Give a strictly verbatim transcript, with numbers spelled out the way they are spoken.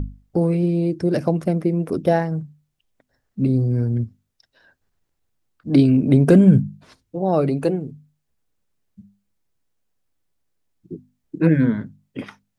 tôi tôi lại không xem phim cổ trang. Điền Điền Điền Kinh, đúng rồi, Điền Kinh. Ừ.